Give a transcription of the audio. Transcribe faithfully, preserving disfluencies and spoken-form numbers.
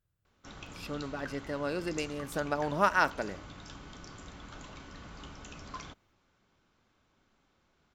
چون وجه تمایز بین انسان و اونها عقله.